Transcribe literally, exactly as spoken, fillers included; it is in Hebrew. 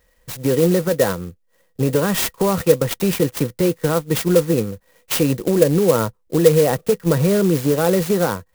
סדירים לבדם. נדרש כוח יבשתי של צוותי קרב משולבים, שידעו לנוע ולהעתק מהר מזירה לזירה,